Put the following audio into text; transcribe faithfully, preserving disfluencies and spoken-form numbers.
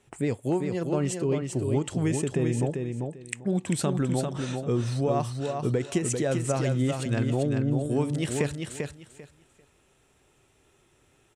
pouvez revenir dans l'historique pour retrouver cet élément, élément ou tout simplement, ou tout simplement euh, voir euh, bah, qu'est-ce bah, qui a varié, varié finalement, finalement ou revenir faire, faire